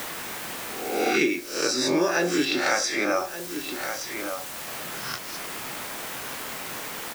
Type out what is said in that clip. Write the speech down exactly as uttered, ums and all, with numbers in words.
Okay, das ist nur ein Flüchtigkeitsfehler. Ein Flüchtigkeitsfehler.